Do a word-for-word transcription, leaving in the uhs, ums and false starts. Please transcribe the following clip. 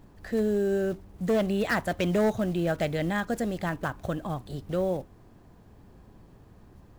คือเดือนนี้อาจจะเป็นโดคนเดียวแต่เดือนหน้าก็จะมีการปรับคนออกอีกโด